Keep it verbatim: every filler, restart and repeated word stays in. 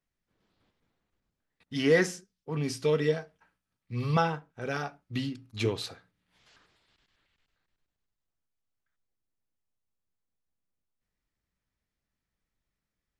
Y es una historia maravillosa.